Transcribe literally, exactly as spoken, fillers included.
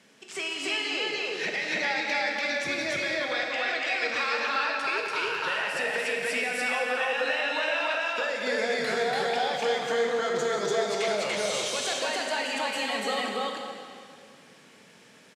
It's easy. And you gotta, gotta get it to him anyway. Everything is hot, hot, hot, hot. That's it, that's it, that's it. Over there, over there, what up, what up? Thank you, hey, Craig, Craig, Craig, Craig, representing the West Coast. What's up, guys? It's Ike and welcome